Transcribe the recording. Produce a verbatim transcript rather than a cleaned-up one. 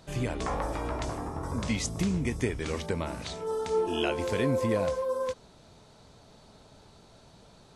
Distínguete de los demás. La diferencia